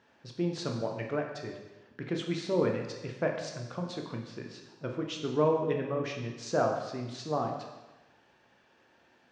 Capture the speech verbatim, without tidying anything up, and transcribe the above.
has been somewhat neglected, because we saw in it effects and consequences of which the role in emotion itself seems slight.